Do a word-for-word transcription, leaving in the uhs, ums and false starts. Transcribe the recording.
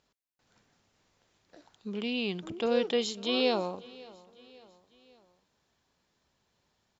блин кто это сделал